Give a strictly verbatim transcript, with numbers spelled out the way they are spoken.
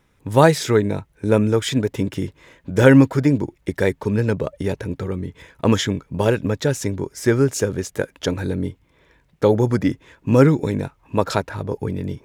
ꯚꯥꯏꯁꯔꯣꯏꯅ ꯂꯝ ꯂꯧꯁꯤꯟꯕ ꯊꯤꯡꯈꯤ, ꯙꯔꯃ ꯈꯨꯗꯤꯡꯕꯨ ꯏꯀꯥꯏ ꯈꯨꯝꯅꯅꯕ ꯌꯥꯊꯪ ꯇꯧꯔꯝꯃꯤ ꯑꯃꯁꯨꯡ ꯚꯥꯔꯠ ꯃꯆꯥꯁꯤꯡꯕꯨ ꯁꯤꯚꯤꯜ ꯁꯔꯕꯤꯁꯇ ꯆꯪꯍꯜꯂꯝꯃꯤ, ꯇꯧꯕꯕꯨꯗꯤ ꯃꯔꯨꯑꯣꯏꯅ ꯃꯈꯥ ꯊꯥꯕ ꯑꯣꯏꯅꯅꯤ꯫